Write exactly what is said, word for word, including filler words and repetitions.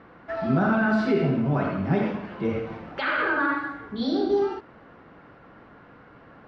今がなし得た者はいないって。ガンマは人間